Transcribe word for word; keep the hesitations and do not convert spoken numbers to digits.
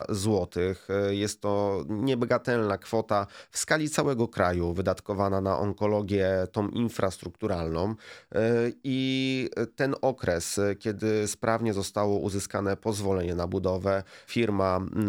złotych. Jest to niebagatelna kwota w skali całego kraju wydatkowana na onkologię, tą infrastrukturalną. I ten okres, kiedy sprawnie zostało uzyskane pozwolenie na budowę, firma